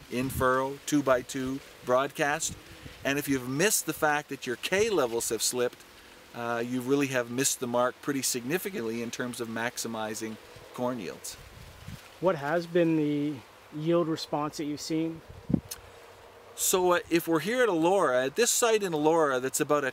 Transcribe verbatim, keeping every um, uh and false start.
in-furrow, two by two broadcast. And if you've missed the fact that your K levels have slipped, uh, you really have missed the mark pretty significantly in terms of maximizing corn yields. What has been the yield response that you've seen? So uh, if we're here at Elora, at this site in Elora that's about a